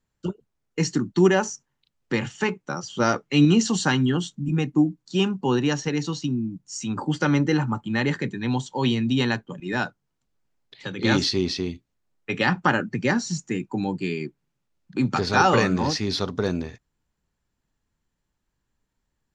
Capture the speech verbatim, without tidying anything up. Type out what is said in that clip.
Son estructuras perfectas. O sea, en esos años, dime tú, ¿quién podría hacer eso sin, sin justamente las maquinarias que tenemos hoy en día en la actualidad? O sea, te Y quedas, sí, sí, te quedas para, te quedas este, como que te impactado, sorprende, ¿no? sí, sorprende.